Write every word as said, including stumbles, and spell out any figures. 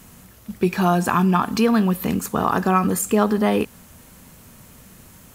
because I'm not dealing with things well. I got on the scale today.